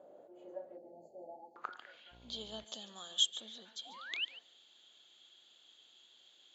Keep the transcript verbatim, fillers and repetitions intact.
девятое мая что за день